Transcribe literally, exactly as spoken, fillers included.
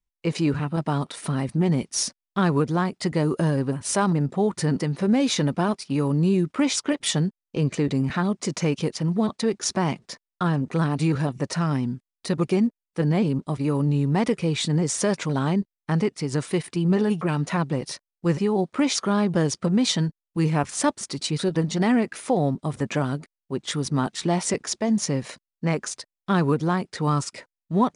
If you have about five minutes, I would like to go over some important information about your new prescription, including how to take it and what to expect. I am glad you have the time. To begin, the name of your new medication is sertraline, and it is a fifty milligram tablet. With your prescriber's permission, we have substituted a generic form of the drug, which was much less expensive. Next, I would like to ask, what